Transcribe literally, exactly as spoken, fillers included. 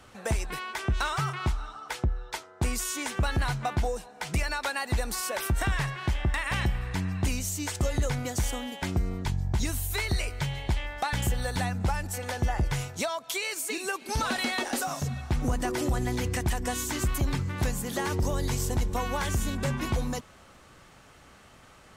Baby, uh, this is Banaba boy, Diana Banadi themselves. Huh? Uh-huh. This is Colombia Sunday. You feel it? Bantilla line, bantilla line. Yo, Kizzy, you look Marietta. Wadaku wana nikataga system. Penzi lako lisa nipa wazi, baby ume.